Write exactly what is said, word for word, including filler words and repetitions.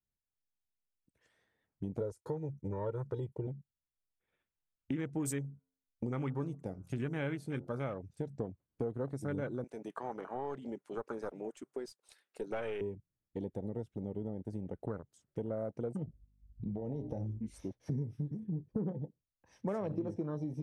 Mientras como, no va a ver una película. Y me puse una muy bonita, que yo ya me había visto en el pasado, ¿cierto? Pero creo que esta vez la, Ujú. la entendí como mejor y me puso a pensar mucho, pues, que es la de El eterno resplandor de una mente sin recuerdos. ¿Te la, te la has Mm, Bonita. visto? Bueno, mentiras Sí. que no, sí, sí